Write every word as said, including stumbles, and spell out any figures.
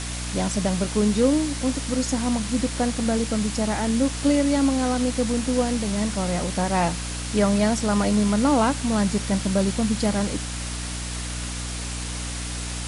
yang sedang berkunjung untuk berusaha menghidupkan kembali pembicaraan nuklir yang mengalami kebuntuan dengan Korea Utara. Pyongyang selama ini menolak melanjutkan kembali pembicaraan itu.